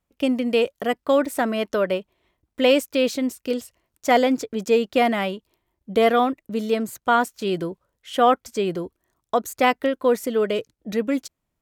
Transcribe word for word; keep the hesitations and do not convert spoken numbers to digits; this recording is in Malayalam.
സെക്കൻഡിന്റെ record സമയത്തോടെ PlayStation skills challenge വിജയിക്കാനായി ഡെറോൺ Williams pass ചെയ്തു, ഷോട്ട് ചെയ്തു, ഒബ്സ്റ്റാക്കിൾ കോഴ്സിലൂടെ ഡ്രിബിൾ ചെയ്തു.